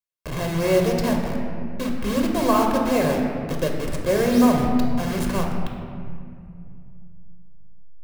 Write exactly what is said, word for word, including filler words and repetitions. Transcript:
Henrietta Temple, his beautiful lock of hair is at this very moment on his coffin.